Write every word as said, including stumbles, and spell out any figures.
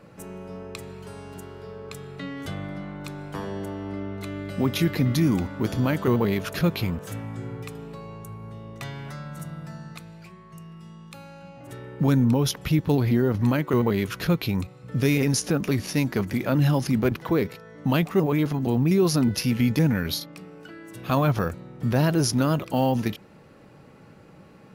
What you can do with microwave cooking. When most people hear of microwave cooking, they instantly think of the unhealthy but quick, microwavable meals and T V dinners. However, that is not all that